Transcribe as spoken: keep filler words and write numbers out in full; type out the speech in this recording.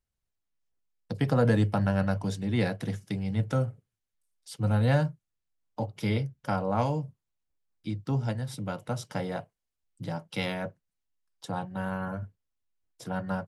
Tapi kalau dari pandangan aku sendiri ya, thrifting ini tuh sebenarnya oke kalau itu hanya sebatas kayak jaket, celana, celana